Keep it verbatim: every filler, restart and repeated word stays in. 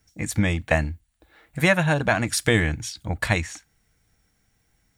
It's me, Ben. Have you ever heard about an experience or case